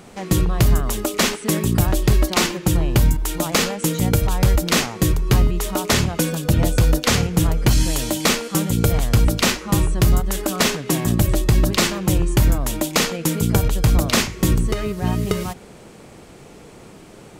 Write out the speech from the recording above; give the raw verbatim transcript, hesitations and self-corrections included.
And in my house, Siri got kicked off the plane. Wireless jet fired me up. I be talking up some guess on the plane like a train. Haunted fans, call some other contrabands. With some ace drone, they pick up the phone. Siri rapping like